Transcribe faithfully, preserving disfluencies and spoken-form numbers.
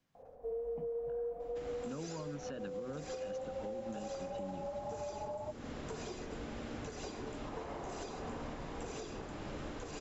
No one said a word as the old man continued.